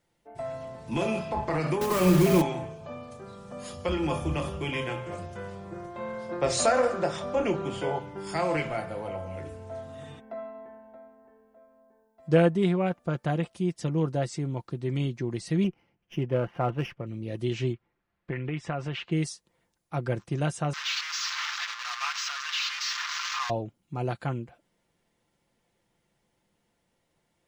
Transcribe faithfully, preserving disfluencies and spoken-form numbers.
Magpaparadorang guno, palmakunak kulinagkan. Pasar dah panukuso, hawribada walang mali. د دې هیواد په تاریخ کې څلور داسې مقدمې جوړې شوي چې د سازش په نوم یادېږي. پنډۍ سازش کیس، اګرتیلا سازش کیس، حیدرآباد سازش کیس او ملاکنډ.